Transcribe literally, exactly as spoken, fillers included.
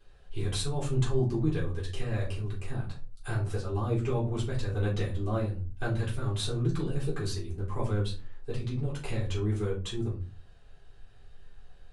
He had so often told the widow that care killed a cat, and that a live dog was better than a dead lion, and had found so little efficacy in the proverbs that he did not care to revert to them.